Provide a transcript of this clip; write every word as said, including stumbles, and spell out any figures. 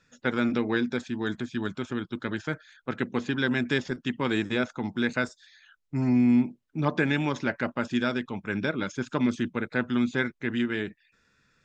estar dando vueltas y vueltas y vueltas sobre tu cabeza, porque posiblemente ese tipo de ideas complejas mm, no tenemos la capacidad de comprenderlas. Es como si, por ejemplo, un ser que vive